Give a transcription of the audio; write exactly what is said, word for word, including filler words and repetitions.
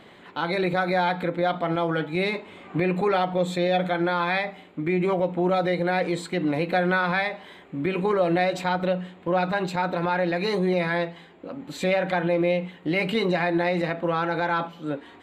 आगे लिखा गया है कृपया पन्ना उलटिए। बिल्कुल आपको शेयर करना है, वीडियो को पूरा देखना है, स्किप नहीं करना है। बिल्कुल नए छात्र पुरातन छात्र हमारे लगे हुए हैं शेयर करने में, लेकिन जो है नए जो है पुरान अगर आप